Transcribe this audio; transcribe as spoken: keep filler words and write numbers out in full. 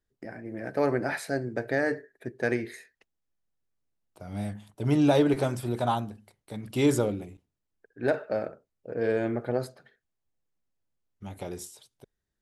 يعني يعتبر من أحسن الباكات في التاريخ. تمام. ده مين اللعيب اللي كان في اللي كان عندك؟ كان كيزا ولا ايه؟ لا. آه، ماكاليستر. ماكاليستر.